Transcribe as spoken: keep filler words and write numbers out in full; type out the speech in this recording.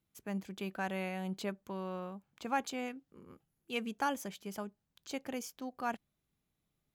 pentru cei care încep uh, ceva ce e vital să știe sau ce crezi tu că ar